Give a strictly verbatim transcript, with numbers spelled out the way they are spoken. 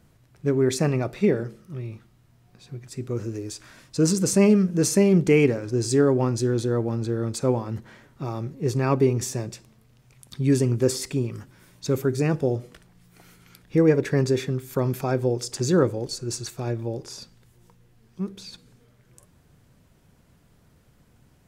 that we were sending up here. Let me, so we can see both of these. So this is the same, the same data, this zero, one, zero, zero, one, zero, and so on, um, is now being sent using this scheme. So for example, here we have a transition from five volts to zero volts. So this is five volts. Oops.